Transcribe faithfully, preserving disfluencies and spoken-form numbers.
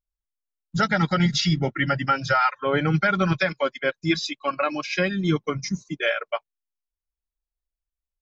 Giocano con il cibo prima di mangiarlo e non perdono tempo a divertirsi con ramoscelli o con ciuffi d'erba.